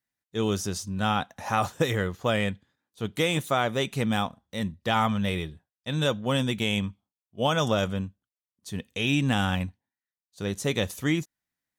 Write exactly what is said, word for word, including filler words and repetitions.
it was just not how they were playing. So game five, they came out and dominated. Ended up winning the game one eleven to eighty-nine. So they take a three